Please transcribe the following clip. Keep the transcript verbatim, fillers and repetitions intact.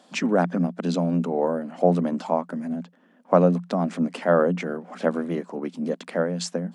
Did you wrap him up at his own door and hold him in talk a minute, while I looked on from the carriage or whatever vehicle we can get to carry us there?